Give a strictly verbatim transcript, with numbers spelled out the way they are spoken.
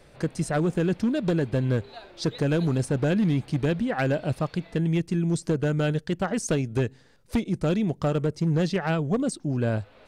كالتسعة وثلاثين بلدا شكل مناسبة للانكباب على آفاق التنمية المستدامة لقطاع الصيد في إطار مقاربة ناجعة ومسؤولة.